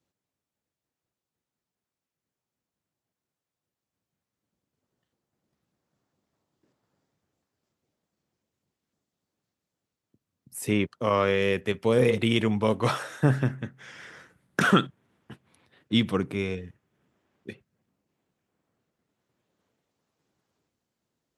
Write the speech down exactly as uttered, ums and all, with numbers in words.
Sí, o, eh, te puede herir un poco. Y porque...